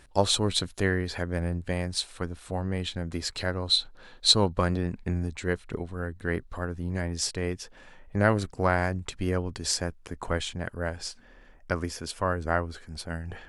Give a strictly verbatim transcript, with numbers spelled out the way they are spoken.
All sorts of theories have been advanced for the formation of these kettles, so abundant in the drift over a great part of the United States, and I was glad to be able to set the question at rest, at least as far as I was concerned.